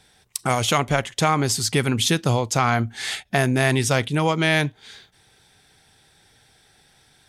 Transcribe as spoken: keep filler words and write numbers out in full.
uh, Sean Patrick Thomas was giving him shit the whole time. And then he's like, you know what, man?